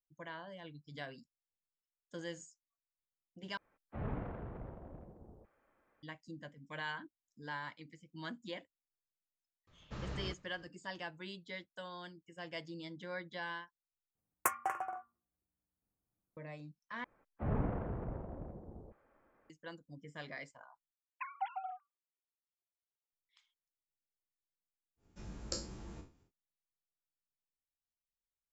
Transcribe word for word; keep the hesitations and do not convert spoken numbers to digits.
temporada de algo que ya vi. Entonces, digamos, la quinta temporada la empecé como antier. Estoy esperando que salga Bridgerton, que salga Ginny and Georgia, por ahí. Ah, estoy esperando como que salga esa.